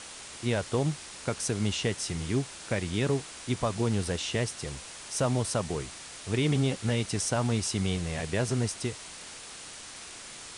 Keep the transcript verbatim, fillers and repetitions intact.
И о том, как совмещать семью, карьеру и погоню за счастьем, само собой, времени на эти самые семейные обязанности